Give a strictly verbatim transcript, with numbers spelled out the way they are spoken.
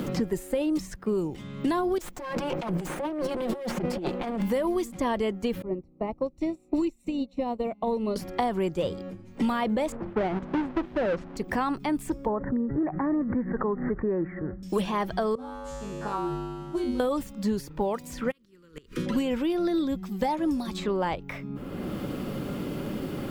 to the same school. Now we study at the same university, and though we study at different faculties, we see each other almost every day. My best friend is the first to come and support me in any difficult situation. We have a lot in common. We both do sports regularly. We really look very much alike.